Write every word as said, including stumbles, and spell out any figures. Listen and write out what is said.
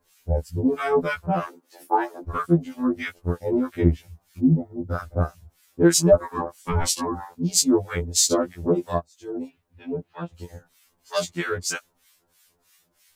That's Bluedial dot com to find the perfect jewelry gift for any occasion. Bluedial dot com. There's never been a faster or easier way to start your weight loss journey than with PlushCare. PlushCare accepts